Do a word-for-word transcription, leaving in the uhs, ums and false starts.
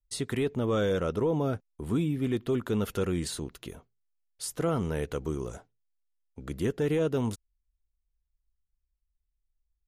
Секретного аэродрома выявили только на вторые сутки. Странно это было. Где-то рядом